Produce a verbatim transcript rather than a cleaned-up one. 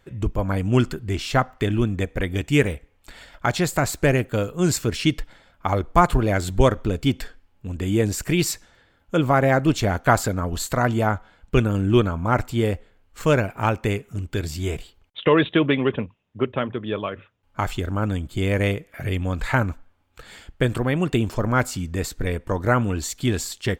După mai mult de șapte luni de pregătire, acesta spere că, în sfârșit, al patrulea zbor plătit, unde e înscris, îl va readuce acasă în Australia până în luna martie, fără alte întârzieri. Story still being written. Good time to be alive. Afirma în încheiere Raymond Han. Pentru mai multe informații despre programul Skills Check